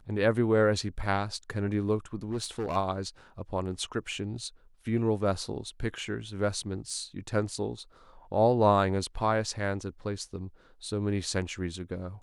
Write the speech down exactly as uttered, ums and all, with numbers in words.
and everywhere as he passed, Kennedy looked with wistful eyes upon inscriptions, funeral vessels, pictures, vestments, utensils, all lying as pious hands had placed them so many centuries ago.